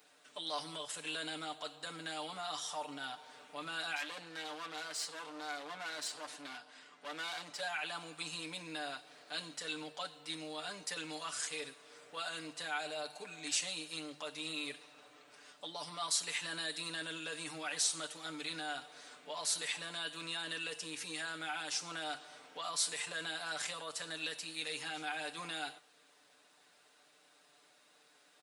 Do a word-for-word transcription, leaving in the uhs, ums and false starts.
اللهم اغفر لنا ما قدمنا وما أخرنا وما أعلنا وما أسررنا وما أسرفنا وما أنت أعلم به منا، أنت المقدم وأنت المؤخر وأنت على كل شيء قدير. اللهم أصلح لنا ديننا الذي هو عصمة أمرنا، وأصلح لنا دنيانا التي فيها معاشنا، وأصلح لنا آخرتنا التي إليها معادنا.